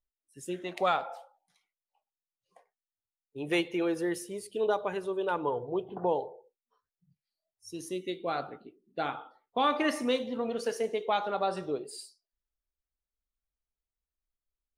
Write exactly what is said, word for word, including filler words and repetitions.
sessenta e quatro. Inventei um exercício que não dá para resolver na mão. Muito bom. sessenta e quatro aqui. Tá. Qual é o crescimento do número sessenta e quatro na base dois?